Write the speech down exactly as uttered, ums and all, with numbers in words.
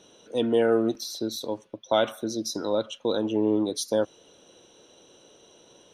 Emeritus of Applied Physics and Electrical Engineering at Stanford.